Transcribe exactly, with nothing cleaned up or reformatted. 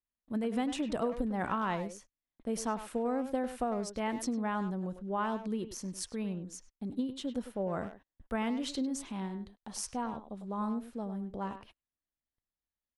When they ventured to open their eyes, they saw four of their foes dancing round them with wild leaps and screams, and each of the four brandished in his hand a scalp of long flowing black hair.